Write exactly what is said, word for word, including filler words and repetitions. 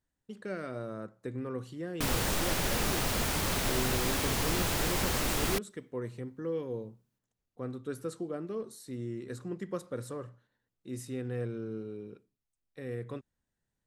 única tecnología y energía real. Eh, encontramos unos accesorios que, por ejemplo, cuando tú estás jugando, si es como un tipo aspersor, y si en el eh,